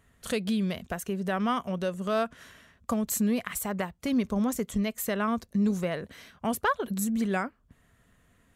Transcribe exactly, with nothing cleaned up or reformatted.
entre guillemets, parce qu'évidemment, on devra continuer à s'adapter, mais pour moi, c'est une excellente nouvelle. On se parle du bilan.